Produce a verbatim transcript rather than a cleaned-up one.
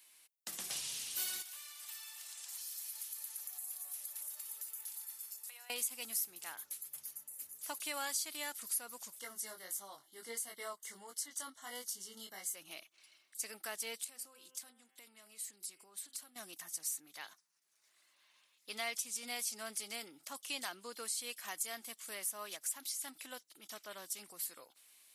브이오에이 세계뉴스입니다. 터키와 시리아 북서부 국경 지역에서 육 일 새벽 규모 칠 점 팔의 지진이 발생해 지금까지 최소 이천육백 명이 숨지고 수천 명이 다쳤습니다. 이날 지진의 진원지는 터키 남부 도시 가지안테프에서 약 삼십삼 킬로미터 떨어진 곳으로